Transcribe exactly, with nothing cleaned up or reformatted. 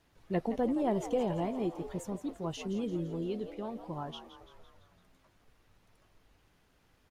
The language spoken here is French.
La compagnie Alaska Airlines a été pressentie pour acheminer des ouvriers depuis Anchorage.